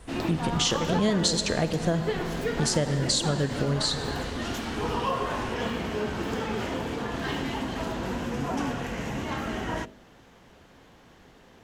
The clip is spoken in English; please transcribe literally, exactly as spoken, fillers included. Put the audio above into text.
"You can show me in, Sister Agatha," he said in a smothered voice.